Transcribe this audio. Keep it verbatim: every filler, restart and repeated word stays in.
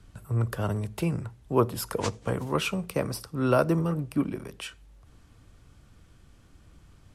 and carnitine were discovered by Russian chemist Vladimir Gulevich.